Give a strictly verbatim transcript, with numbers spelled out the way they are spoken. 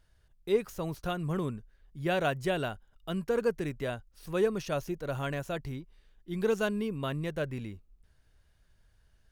एक संस्थान म्हणून या राज्याला अंतर्गतरित्या स्वयंशासित राहण्यासाठी इंग्रजांनी मान्यता दिली.